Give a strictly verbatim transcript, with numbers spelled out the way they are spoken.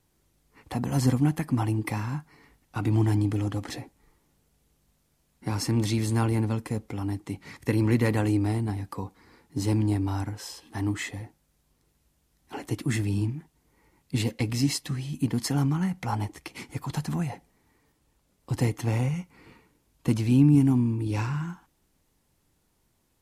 Ta byla zrovna tak malinká, aby mu na ní bylo dobře. Já jsem dřív znal jen velké planety, kterým lidé dali jména jako Země, Mars, Venuše. Ale teď už vím, že existují i docela malé planetky, jako ta tvoje. O té tvé teď vím jenom já